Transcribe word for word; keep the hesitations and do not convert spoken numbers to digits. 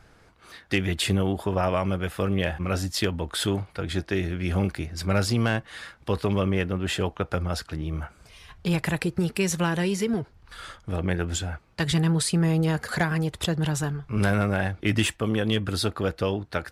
Ty většinou uchováváme ve formě mrazicího boxu, takže ty výhonky zmrazíme, potom velmi jednoduše oklepeme a sklidíme. Jak raketníky zvládají zimu? Velmi dobře. Takže nemusíme je nějak chránit před mrazem? Ne, ne, ne. I když poměrně brzo kvetou, tak